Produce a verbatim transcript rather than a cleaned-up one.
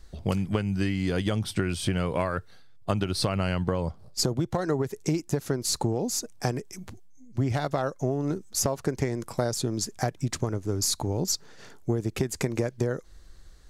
when when the uh, youngsters, you know, are under the Sinai umbrella? So we partner with eight different schools, and we have our own self-contained classrooms at each one of those schools where the kids can get their